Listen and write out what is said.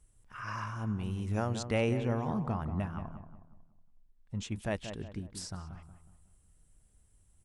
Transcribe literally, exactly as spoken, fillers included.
Ah me, those days are all gone now. And she fetched a deep sigh.